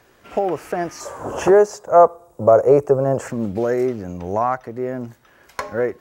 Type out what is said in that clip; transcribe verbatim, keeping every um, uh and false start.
Pull the fence just up about an eighth of an inch from the blade and lock it in right